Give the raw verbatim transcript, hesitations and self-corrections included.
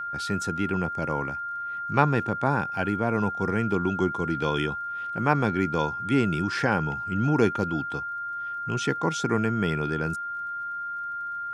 senza dire una parola. Mamma e papà arrivarono correndo lungo il corridoio. La mamma gridò: «Vieni, usciamo, il muro è caduto». Non si accorsero nemmeno dell'anziano.